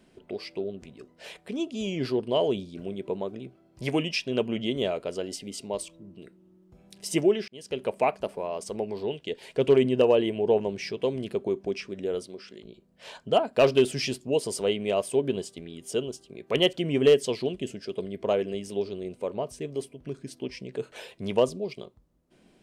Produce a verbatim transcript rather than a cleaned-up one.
то, что он видел. Книги и журналы ему не помогли. Его личные наблюдения оказались весьма скудны. Всего лишь несколько фактов о самом Жонке, которые не давали ему ровным счетом никакой почвы для размышлений. Да, каждое существо со своими особенностями и ценностями. Понять, кем является Жонки с учетом неправильно изложенной информации в доступных источниках, невозможно.